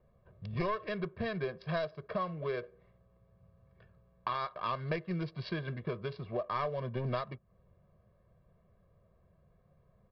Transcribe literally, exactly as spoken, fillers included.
Your independence has to come with, I, I'm making this decision because this is what I want to do, not because